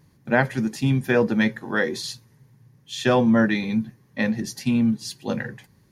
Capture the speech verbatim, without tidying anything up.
But after the team failed to make a race, Shelmerdine and his team splintered.